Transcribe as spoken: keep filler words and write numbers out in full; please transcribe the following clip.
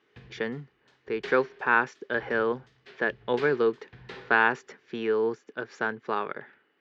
They drove past a hill that overlooked vast fields of sunflower.